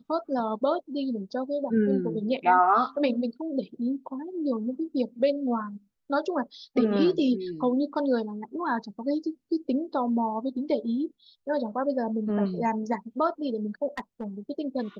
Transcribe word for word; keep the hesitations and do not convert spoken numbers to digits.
phớt lờ bớt đi để cho cái bản thân của Ừ, mình nhẹ á. đó. Mình mình không để ý quá nhiều những cái việc bên ngoài. Nói chung là để Ừ, ý thì ừ, hầu như con người là lúc nào chẳng có cái, cái, cái tính tò mò với tính để ý, nhưng mà chẳng qua bây giờ mình phải ừ. làm giảm bớt đi để mình không ảnh hưởng đến cái tinh thần của